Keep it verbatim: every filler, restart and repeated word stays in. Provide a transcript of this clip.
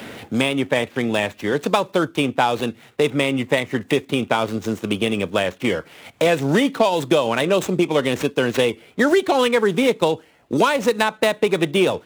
manufacturing last year. It's about thirteen thousand. They've manufactured fifteen thousand since the beginning of last year. As recalls go, and I know some people are going to sit there and say, you're recalling every vehicle. Why is it not that big of a deal?